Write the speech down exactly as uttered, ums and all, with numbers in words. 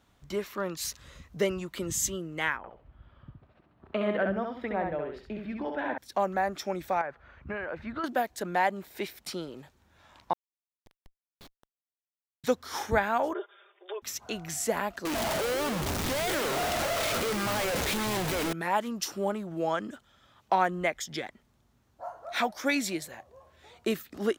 difference than you can see now. And another thing I noticed, if you go back on Madden twenty-five, no, no, no, if you go back to Madden fifteen, um, the crowd looks exactly better, in my opinion, than Madden twenty-one on next gen. How crazy is that? If